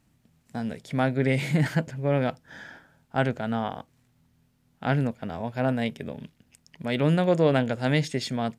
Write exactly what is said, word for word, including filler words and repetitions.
なんだ気まぐれなところがあるかなあるのかなわからないけど、まあいろんなことをなんか試してしまっ